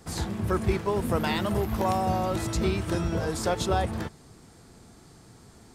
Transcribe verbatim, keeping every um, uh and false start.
for people from animal claws, teeth, and uh, such like?